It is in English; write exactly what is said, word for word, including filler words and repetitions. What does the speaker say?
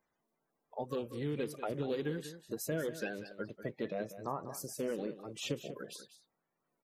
Although viewed as idolaters, the Saracens are depicted as not necessarily unchivalrous.